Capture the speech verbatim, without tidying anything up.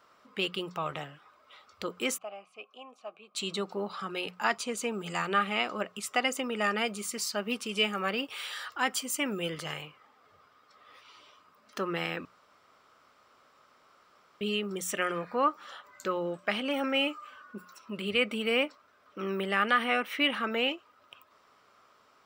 Baking powder. तो इस तरह से इन सभी चीज़ों को हमें अच्छे से मिलाना है और इस तरह से मिलाना है जिससे सभी चीज़ें हमारी अच्छे से मिल जाएं। तो मैं भी मिश्रणों को तो पहले हमें धीरे धीरे मिलाना है और फिर हमें